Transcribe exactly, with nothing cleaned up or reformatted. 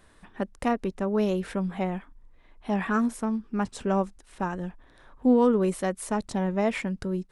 had kept it away from her, her handsome, much-loved father, who always had such an aversion to it